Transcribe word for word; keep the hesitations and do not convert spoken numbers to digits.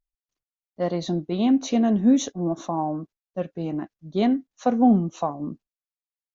Der is in beam tsjin in hús oanfallen, der binne gjin ferwûnen fallen.